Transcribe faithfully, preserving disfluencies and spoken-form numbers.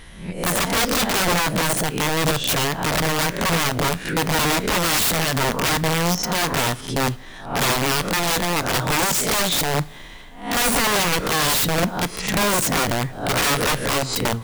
Hezbollah előadását a további manipulation of ordinance hierarchy of the whole station as a manipulation of transmitter of over two.